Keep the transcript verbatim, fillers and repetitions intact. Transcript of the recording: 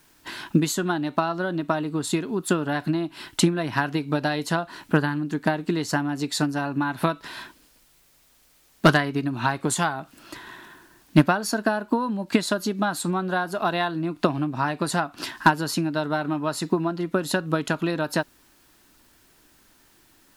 विश्वमा नेपाल र नेपालीको शिर उच्च राख्ने टिमलाई हार्दिक बधाई छ। प्रधानमन्त्री कार्कीले सामाजिक सञ्जाल मार्फत बधाई दिनुभएको छ। नेपाल सरकारको मुख्य सचिवमा सुमन राज अर्याल नियुक्त हुनु भएको छ। आज सिंहदरबारमा बसेको मन्त्री परिषद बैठकले रक्षा